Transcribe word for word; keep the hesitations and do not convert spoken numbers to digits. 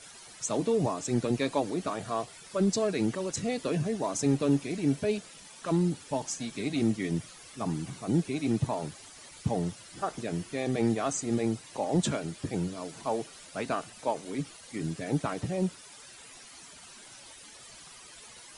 首都華盛頓嘅國會大廈運載靈柩嘅車隊喺華盛頓紀念碑、金博士紀念園、林肯紀念堂同黑人嘅命也是命廣場停留後，抵達國會圓頂大廳。